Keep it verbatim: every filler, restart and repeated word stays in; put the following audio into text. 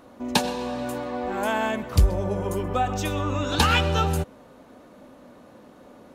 I'm cold, but you